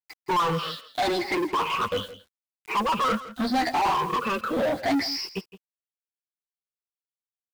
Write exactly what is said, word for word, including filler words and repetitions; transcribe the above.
was anything but happy. However, I was like, oh, okay, cool, thanks.